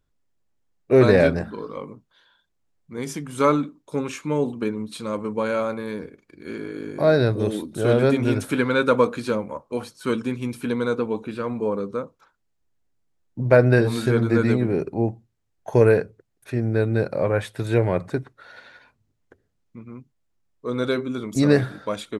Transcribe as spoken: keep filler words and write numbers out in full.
Öyle Bence yani. de doğru abi. Neyse, güzel konuşma oldu benim için abi. Bayağı hani e, Aynen o dostum. Ya söylediğin ben de Hint filmine de bakacağım. O söylediğin Hint filmine de bakacağım bu arada. ben de Onun senin üzerine dediğin de bir... gibi o Kore filmlerini araştıracağım artık. Hı hı. Önerebilirim Yine sana başka